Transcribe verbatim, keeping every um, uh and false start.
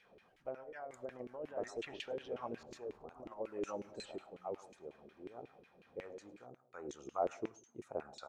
برای اولین بار در سه جهان sessiones مقاله را منتشر کنید. Austria, Hungría, Bèlgica, Països Baixos i França.